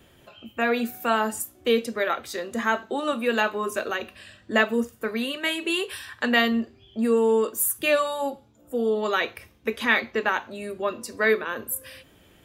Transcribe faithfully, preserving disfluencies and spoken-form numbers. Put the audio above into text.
very first theatre production to have all of your levels at like level three maybe, and then your skill for like the character that you want to romance